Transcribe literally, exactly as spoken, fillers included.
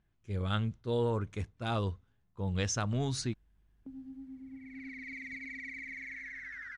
que van todos orquestados con esa música.